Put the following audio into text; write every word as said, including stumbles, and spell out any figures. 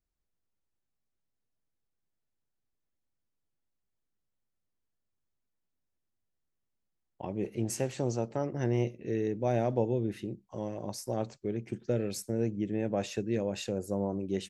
Abi Inception zaten hani e, bayağı baba bir film. Ama aslında artık böyle kültler arasında da girmeye başladı yavaş yavaş zamanın geçmesiyle.